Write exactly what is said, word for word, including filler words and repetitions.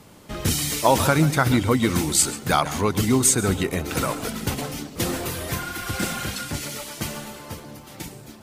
آخرین تحلیل‌های روز در رادیو صدای انقلاب.